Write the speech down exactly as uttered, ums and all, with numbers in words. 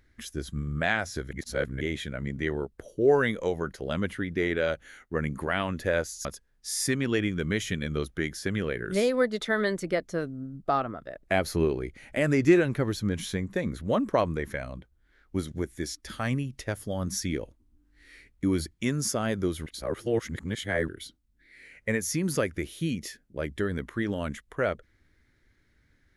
this massive segmentation. I mean, they were pouring over telemetry data, running ground tests, simulating the mission in those big simulators. They were determined to get to the bottom of it. Absolutely. And they did uncover some interesting things. One problem they found was with this tiny Teflon seal. It was inside those reactors. And it seems like the heat, like during the pre-launch prep,